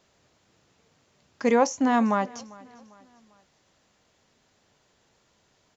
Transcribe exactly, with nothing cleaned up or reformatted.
крестная мать